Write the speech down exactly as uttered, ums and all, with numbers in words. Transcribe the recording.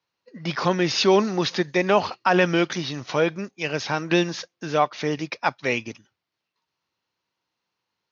Die Kommission musste dennoch alle möglichen Folgen ihres Handelns sorgfältig abwägen.